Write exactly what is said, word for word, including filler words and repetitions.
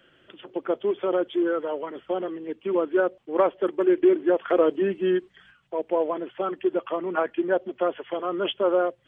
چې په کتو سره چې د افغانستان امنیتي وضعیت ورستر بل ډیر زیات خرابېږي او په افغانستان کې د قانون حاکمیت متاسفانه نشته ده.